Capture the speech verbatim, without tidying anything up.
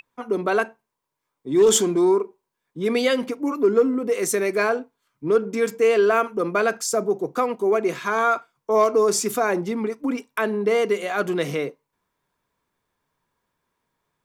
ɗo Balak Youssou Ndour yimi yanki ɓurɗo lollude e Sénégal noddirte lamɗo Balak sabu ko kanko waɗi haa oɗo sifa jimri ɓuri andede e aduna he.